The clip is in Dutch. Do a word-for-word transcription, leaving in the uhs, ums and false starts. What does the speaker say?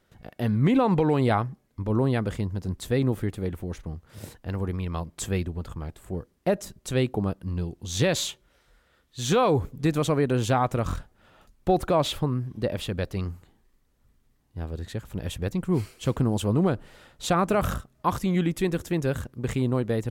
En Milan-Bologna. Bologna begint met een twee nul virtuele voorsprong. En er worden minimaal twee doelpunten gemaakt voor Ed twee komma nul zes. Zo, dit was alweer de zaterdag podcast van de F C Betting. Ja, wat ik zeg, van de F C Betting Crew. Zo kunnen we ons wel noemen. Zaterdag achttien juli tweeduizend twintig begin je nooit beter.